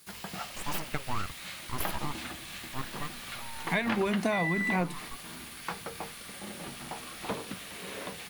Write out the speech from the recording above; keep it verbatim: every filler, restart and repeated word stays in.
حلو. وانت وانت هت